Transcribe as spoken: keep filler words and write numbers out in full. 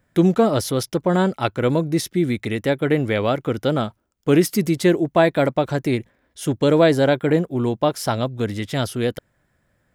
तुमकां अस्वस्थपणान आक्रमक दिसपी विक्रेत्याकडेन वेव्हार करतना, परिस्थितीचेर उपाय काडपाखातीर, सुपरवायझराकडेन उलोवपाक सांगप गरजेचें आसूं येता.